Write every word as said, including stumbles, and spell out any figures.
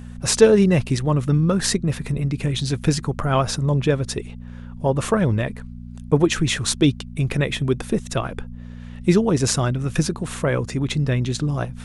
A sturdy neck is one of the most significant indications of physical prowess and longevity, while the frail neck, of which we shall speak in connection with the fifth type, is always a sign of the physical frailty which endangers life.